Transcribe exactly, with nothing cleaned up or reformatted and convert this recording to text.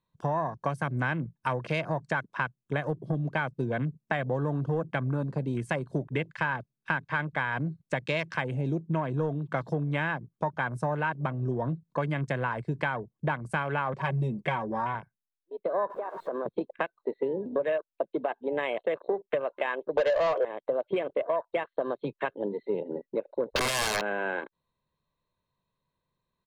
พอก็สำนั้นเอาแค่ออกจากพักและอบรมกล่าวเตือนแต่บ่ลงโทษดำเนินคดีใส่คุกเด็ดขาดหากทางการจะแก้ไขให้ลดน้อยลงก็คงยากเพราะการซ้อลาดบังหลวงก็ยังจะหลายคือเก่าดังชาวลาวท่านหนึ่งกล่าวว่ามีแต่ออกจากสมาชิกพรรคซื่อๆบ่ได้ปฏิบัติวินัยใส่คุกแต่ว่าการก็บ่ได้ออกนะแต่ว่าเพียงแต่ออกจากสมาชิกพรรคนั่นซื่อๆอยากควรว่า